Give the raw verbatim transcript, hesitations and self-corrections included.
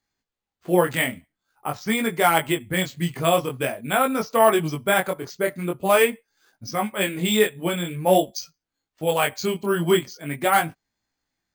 for a game. I've seen a guy get benched because of that. Not in the start, he was a backup expecting to play, and some and he had went in molt for like two, three weeks, and the guy